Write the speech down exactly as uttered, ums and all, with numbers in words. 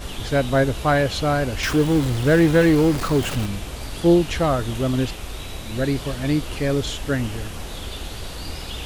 He sat by the fireside, a shriveled, very, very old coachman, full charge of reminiscence, ready for any careless stranger.